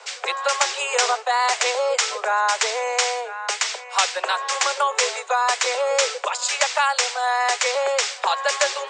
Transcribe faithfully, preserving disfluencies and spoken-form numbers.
Itamakia vapae nurage hadna tuma nove vivage vashiya kalemage hadata